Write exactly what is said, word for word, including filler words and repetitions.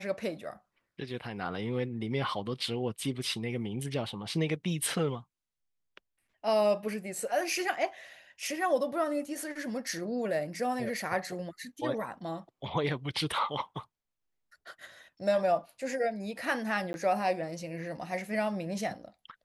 是个配角。这就太难了，因为里面好多植物我记不起那个名字叫什么，是那个地刺吗？呃，不是地刺，呃，实际上，哎，实际上我都不知道那个地刺是什么植物嘞，你知道那个是啥植物吗？是地我软吗？我也不知道。没有没有，就是你一看它你就知道它的原型是什么，还是非常明显的。